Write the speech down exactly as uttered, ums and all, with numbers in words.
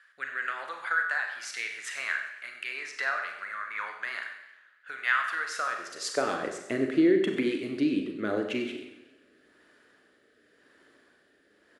When Ronaldo heard that, he stayed his hand and gazed doubtingly on the old man, who now threw aside his disguise and appeared to be indeed Malagigi.